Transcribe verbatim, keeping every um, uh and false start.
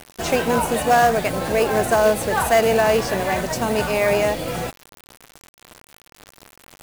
Treatments as well, we're getting great results with cellulite and around the tummy area.